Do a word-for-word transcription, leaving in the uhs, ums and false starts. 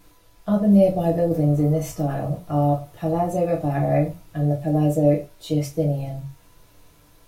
Other nearby buildings in this style are Palazzo Ribera and the Palazzo Giustinian.